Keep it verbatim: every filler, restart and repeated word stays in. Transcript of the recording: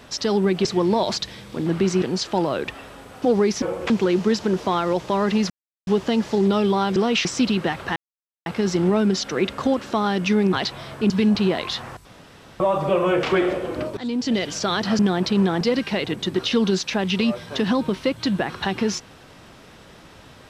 Still, regulars were lost when the busy ones followed. More recently, Brisbane fire authorities were thankful no live city backpackers in Roma Street caught fire during the night in Binti-eight. God's got to move quick. An internet site has nineteen ninety dedicated to the Childers tragedy to help affected backpackers